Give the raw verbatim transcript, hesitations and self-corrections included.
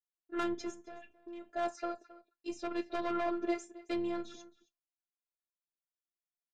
Manchester, Newcastle y sobre todo Londres tenían sus